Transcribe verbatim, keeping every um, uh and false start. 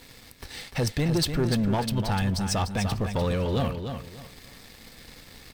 has been disproven multiple times in SoftBank's portfolio alone.